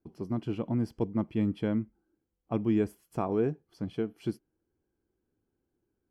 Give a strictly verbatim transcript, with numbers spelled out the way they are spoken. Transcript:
To znaczy, że on jest pod napięciem albo jest cały, w sensie wszystko